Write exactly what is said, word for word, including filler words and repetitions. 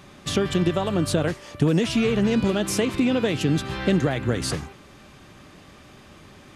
Research and Development Center to initiate and implement safety innovations in drag racing.